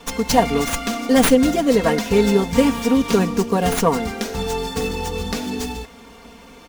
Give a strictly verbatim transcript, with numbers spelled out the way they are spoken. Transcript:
Escucharlos, la semilla del Evangelio dé fruto en tu corazón.